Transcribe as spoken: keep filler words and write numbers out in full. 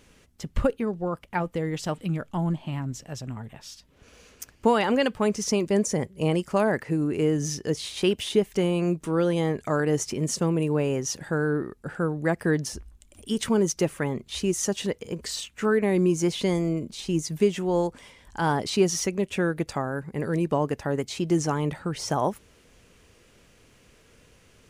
to put your work out there yourself in your own hands as an artist? Boy, I'm going to point to Saint Vincent, Annie Clark, who is a shape-shifting, brilliant artist in so many ways. Her her records, each one is different. She's such an extraordinary musician. She's visual. Uh, she has a signature guitar, an Ernie Ball guitar that she designed herself.